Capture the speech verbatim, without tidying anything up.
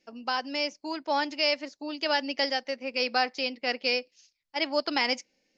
बाद में स्कूल पहुंच गए, फिर स्कूल के बाद निकल जाते थे कई बार चेंज करके। अरे वो तो मैनेज